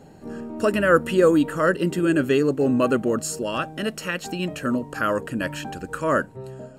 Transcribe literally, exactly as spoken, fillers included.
Plug in our P O E card into an available motherboard slot and attach the internal power connection to the card.